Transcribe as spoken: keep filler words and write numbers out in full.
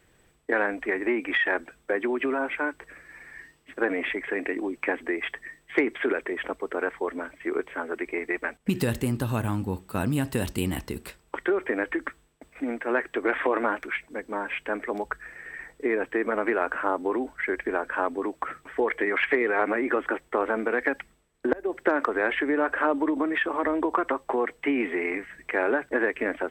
jelenti egy régisebb begyógyulását, és reménység szerint egy új kezdést. Szép születésnapot a reformáció ötszázadik évében. Mi történt a harangokkal? Mi a történetük? A történetük, mint a legtöbb református, meg más templomok életében a világháború, sőt világháborúk fortélyos félelme igazgatta az embereket. Ledobták az első világháborúban is a harangokat, akkor tíz év kellett,